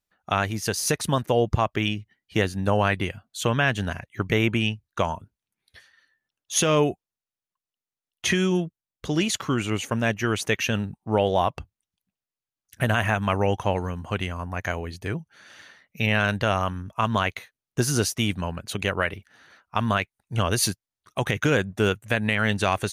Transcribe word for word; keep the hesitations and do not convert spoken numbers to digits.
Uh, he's a six-month-old puppy. He has no idea. So imagine that. Your baby gone. So two police cruisers from that jurisdiction roll up, and I have my roll call room hoodie on like I always do. And um, I'm like, this is a Steve moment, so get ready. I'm like, you know, this is, okay, good. The veterinarian's office